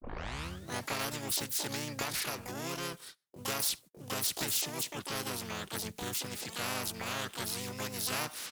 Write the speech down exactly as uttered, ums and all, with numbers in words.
A parada de você de ser meio embaixadora das, das pessoas por trás das marcas, e personificar as marcas, e humanizar